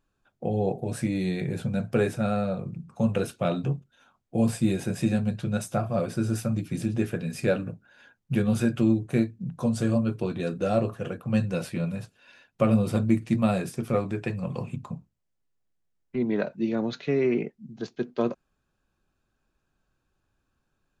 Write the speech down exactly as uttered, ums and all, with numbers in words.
o, o si es una empresa con respaldo, o si es sencillamente una estafa. A veces es tan difícil diferenciarlo. Yo no sé tú qué consejos me podrías dar o qué recomendaciones para no ser víctima de este fraude tecnológico. Y mira, digamos que respecto a